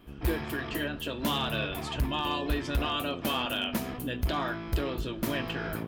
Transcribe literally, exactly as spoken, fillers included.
Good for enchiladas, tamales, and auto bada. In the dark throes of winter,